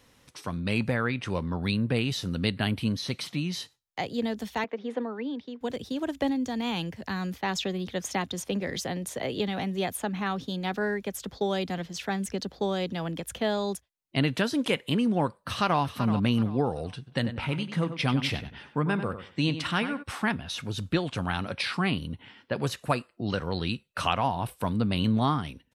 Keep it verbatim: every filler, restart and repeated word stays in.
from Mayberry to a Marine base in the mid nineteen sixties? Uh, you know, the fact that he's a Marine, he would he would have been in Da Nang um, faster than he could have snapped his fingers. And, uh, you know, and yet somehow he never gets deployed. None of his friends get deployed. No one gets killed. And it doesn't get any more cut off from the main world than Petticoat Junction. Remember, the entire premise was built around a train that was quite literally cut off from the main line.